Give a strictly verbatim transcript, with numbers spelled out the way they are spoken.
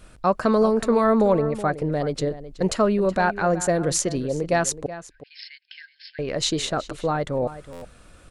I'll come along tomorrow morning if I can manage it, and tell you about Alexandra City and the gas ball, as she shut the fly door.